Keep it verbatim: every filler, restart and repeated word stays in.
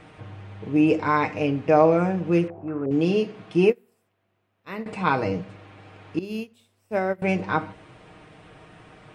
We are endowed with unique gifts and talent, each serving a